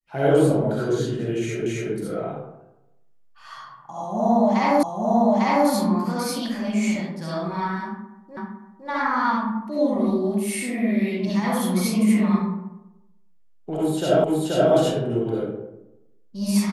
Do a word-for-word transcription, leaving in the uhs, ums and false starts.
还有什么科系可以选选择啊？哦，还有哦，还有什么科系可以选择吗？那不如去，你还有什么兴趣吗？我想我想要钱多的。你想。